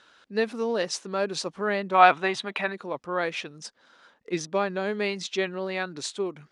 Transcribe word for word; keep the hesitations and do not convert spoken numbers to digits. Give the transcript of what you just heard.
Nevertheless, the modus operandi of these mechanical operations is by no means generally understood.